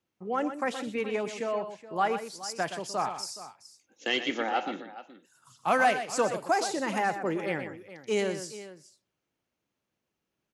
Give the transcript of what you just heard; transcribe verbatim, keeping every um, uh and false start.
One question video show, Life Special Sauce. Thank you for having me. All right, so the question I have for you, Aaron, is